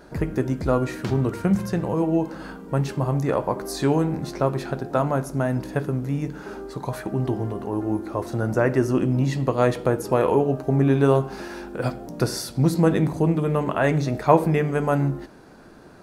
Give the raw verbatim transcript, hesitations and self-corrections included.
Kriegt er die, glaube ich, für hundertfünfzehn Euro. Manchmal haben die auch Aktionen. Ich glaube, ich hatte damals meinen F M V sogar für unter hundert Euro gekauft. Und dann seid ihr so im Nischenbereich bei zwei Euro pro Milliliter. Das muss man im Grunde genommen eigentlich in Kauf nehmen, wenn man